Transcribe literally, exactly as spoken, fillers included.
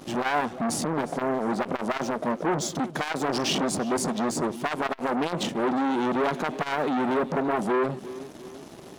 já em cima com os aprovados no concurso, que caso a Justiça decidisse favoravelmente, ele iria acatar e iria promover